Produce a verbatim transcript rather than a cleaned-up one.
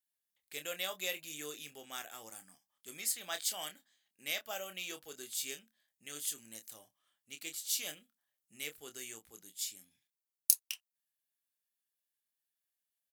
kendo ne oger gi yo imbo mar aorano. Jo-Misri machon ne paro ni yo podho chieng' ne ochung' ne tho, nikech chieng' ne podho yo podho chieng'.